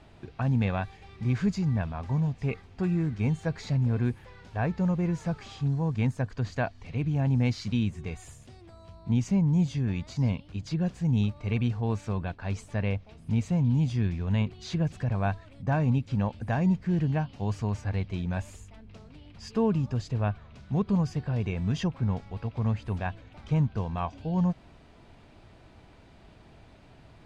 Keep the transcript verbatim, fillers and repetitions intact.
アニメは理不尽な孫の手という原作者によるライトノベル作品を原作としたテレビアニメシリーズです。にせんにじゅういちねんいちがつにテレビ放送が開始され、にせんにじゅうよねんしがつからはだいにきのだいにクールが放送されています。ストーリーとしては、元の世界で無職の男の人が剣と魔法の